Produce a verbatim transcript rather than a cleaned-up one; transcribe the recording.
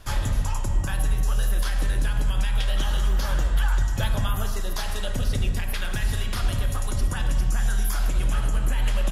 Back to these bullets, back to the drop of my Mac, and another you running. Back on my hood shit, back to the pushing, these packs, and I'm actually pumping. You fuck with you rapping, you practically fucking, you might know what platinum.